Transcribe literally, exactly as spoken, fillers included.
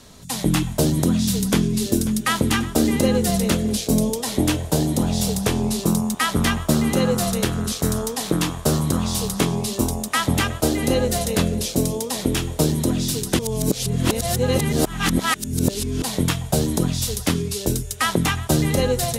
Let it